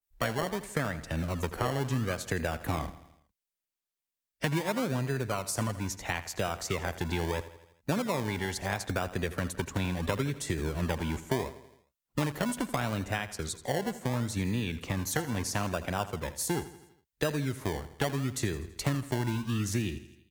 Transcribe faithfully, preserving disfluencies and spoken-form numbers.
by Robert Farrington of the college investor dot com. Have you ever wondered about some of these tax docs you have to deal with? One of our readers asked about the difference between a W two and W four. When it comes to filing taxes, all the forms you need can certainly sound like an alphabet soup. W four, W two, ten forty E Z.